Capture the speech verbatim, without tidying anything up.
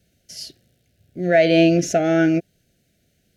writing songs.